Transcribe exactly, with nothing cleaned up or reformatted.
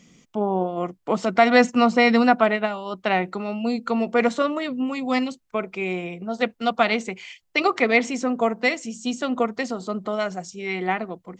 por, o sea, tal vez, no sé, de una pared a otra, como muy, como, pero son muy, muy buenos porque no sé, no parece. Tengo que ver si son cortes, y si son cortes o son todas así de largo,